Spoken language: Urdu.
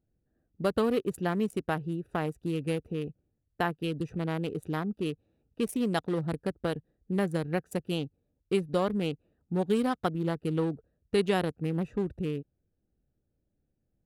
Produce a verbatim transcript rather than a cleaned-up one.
بطور اسلامی سپاہی فائز کیے گئے تھے تاکہ دشمنان اسلام کے کسی نقل و حرکت پر نظر رکھ سکیں اس دور میں مغیرہ قبیلہ کے لوگ تجارت میں مشہور تھے۔